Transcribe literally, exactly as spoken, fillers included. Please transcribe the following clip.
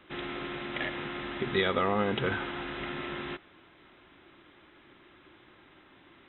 Get the other iron to